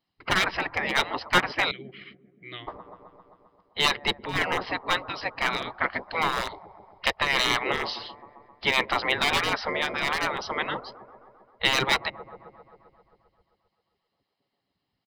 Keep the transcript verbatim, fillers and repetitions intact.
Cárcel, que digamos cárcel, uff, no. Y el tipo no sé cuánto se quedó, creo que como, ¿qué te diría? Unos quinientos mil dólares, un millón de dólares más o menos. El bote.